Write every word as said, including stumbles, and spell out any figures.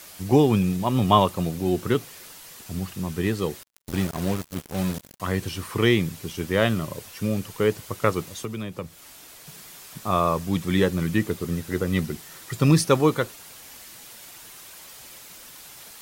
В голову, ну, мало кому в голову придет, а может он обрезал, блин, а может быть он, а это же фрейм, это же реально, а почему он только это показывает, особенно это а, будет влиять на людей, которые никогда не были. Просто мы с тобой как